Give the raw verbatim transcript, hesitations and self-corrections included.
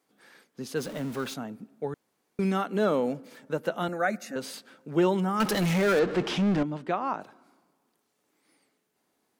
He says in verse nine, or do not know that the unrighteous will not inherit the kingdom of God?